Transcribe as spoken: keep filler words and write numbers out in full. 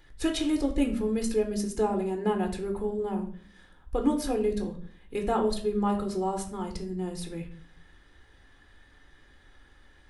Such a little thing for Mister and Missus Darling and Nana to recall now, but not so little, if that was to be Michael's last night in the nursery.